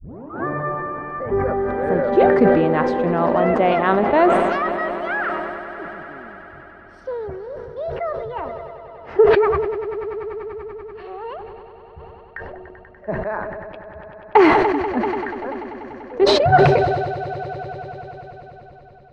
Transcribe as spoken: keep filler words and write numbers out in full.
So you could be an astronaut one day, Amethyst. Does she look